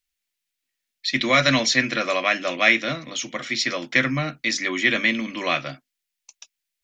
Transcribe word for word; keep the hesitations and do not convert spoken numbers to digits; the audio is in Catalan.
Situada en el centre de la vall d'Albaida, la superfície del terme és lleugerament ondulada.